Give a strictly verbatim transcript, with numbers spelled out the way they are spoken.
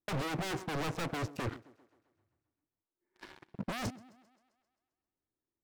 девятнадцатый-двадцатый стих.